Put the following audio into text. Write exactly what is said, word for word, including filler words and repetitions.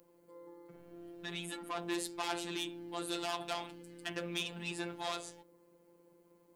The reason for this partially was the lockdown, and the main reason was